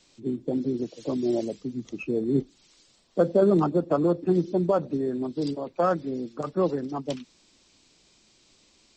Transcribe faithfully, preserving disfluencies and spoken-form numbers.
ဒီစံတွေကတော့မရလာပြီးဖြစ်ရှိတယ်။တကယ်လို့ငါတို့တလို့သင်စံပါဒီငါတို့တော့တာဒီကတော့ပဲနံပါတ်